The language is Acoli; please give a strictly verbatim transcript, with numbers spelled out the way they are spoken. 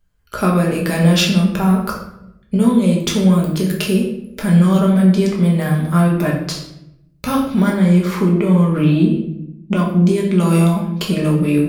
Kabalika National Park nongo i tung agiki pa noro madit me nam Albert. Park man aye pud dong ori dok dit loyo kelo wiyo.